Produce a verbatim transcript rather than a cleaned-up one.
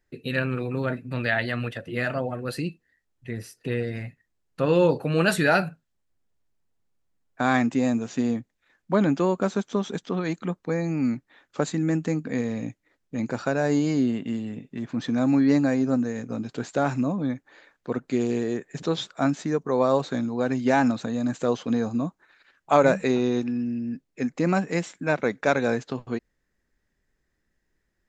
ir a algún lugar donde haya mucha tierra o algo así. Este, todo como una ciudad. Ah, entiendo, sí. Bueno, en todo caso, estos, estos vehículos pueden fácilmente en- eh, encajar ahí y, y- y funcionar muy bien ahí donde, donde tú estás, ¿no? Eh, porque estos han sido probados en lugares llanos allá en Estados Unidos, ¿no? Ahora, ¿Sí? el, el tema es la recarga de estos vehículos.